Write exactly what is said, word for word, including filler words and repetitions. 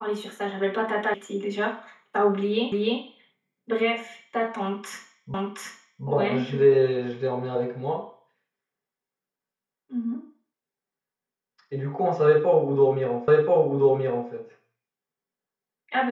parler sur ça. J'appelle pas tata, déjà. T'as oublié. oublié. Bref, ta tante. tante. Bon, ouais. je l'ai je l'ai emmené avec moi. Mm-hmm. Et du coup, on savait pas où dormir. On savait pas où dormir en fait. Ah